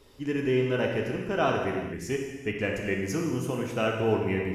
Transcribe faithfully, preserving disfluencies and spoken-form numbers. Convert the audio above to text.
bilgileri yayınlanarak yatırım kararı verilmesi, beklentilerinize uygun sonuçlar doğurmayabilir.